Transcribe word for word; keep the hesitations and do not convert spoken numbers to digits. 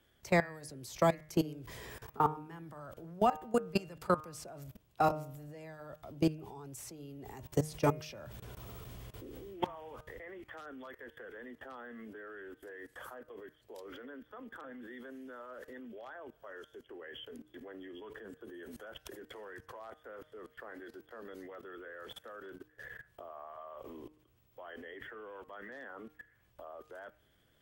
terrorism strike team um, member. What would be the purpose of, of their being on scene at this juncture? Well, anytime, like I said, anytime there is a type of explosion, and sometimes even uh, in wildfire situations, when you look into the investigatory process of trying to determine whether they are started uh, by nature or by man, uh, that's